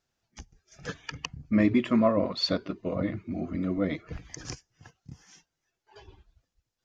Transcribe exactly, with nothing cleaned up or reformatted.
"Maybe tomorrow," said the boy, moving away.